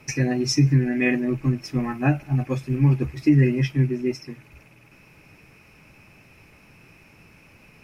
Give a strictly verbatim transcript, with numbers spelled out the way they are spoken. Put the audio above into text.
Если она действительно намерена выполнить свой мандат, она просто не может допустить дальнейшего бездействия.